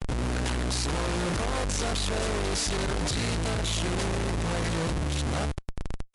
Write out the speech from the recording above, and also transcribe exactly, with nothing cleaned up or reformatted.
Свой рот за шею сердито щупаешь.